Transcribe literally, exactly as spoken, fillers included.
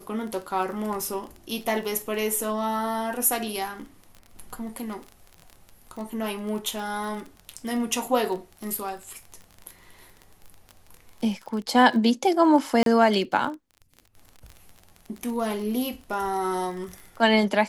con un tocado hermoso, y tal vez por eso a Rosalía como que no, como que no hay mucha, no hay mucho juego en su outfit. Escucha, ¿viste cómo fue Dua Lipa? Dua Lipa... Con el traje